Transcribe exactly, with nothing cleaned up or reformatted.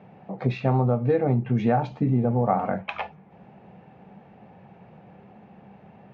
che siamo davvero entusiasti di lavorare.